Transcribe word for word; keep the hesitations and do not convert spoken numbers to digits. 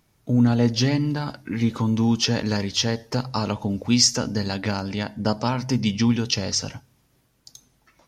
Una leggenda riconduce la ricetta alla conquista della Gallia da parte di Giulio Cesare.